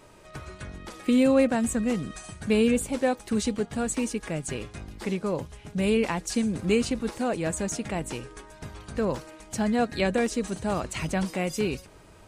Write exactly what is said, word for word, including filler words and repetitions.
브이오에이 방송은 매일 새벽 두 시부터 세 시까지, 그리고 매일 아침 네 시부터 여섯 시까지, 또 저녁 여덟 시부터 자정까지